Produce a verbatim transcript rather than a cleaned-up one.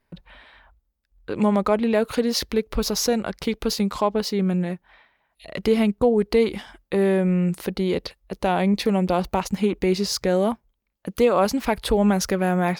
må man godt lige lave kritisk blik på sig selv og kigge på sin krop og sige, men øh, er det her en god idé? Øhm, fordi at, at der er ingen tvivl om, der er også bare sådan helt basic skader. At det er jo også en faktor, man skal være